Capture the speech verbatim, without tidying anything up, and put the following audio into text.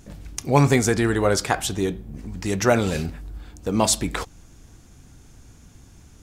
One of the things they do really well is capture the, the adrenaline that must be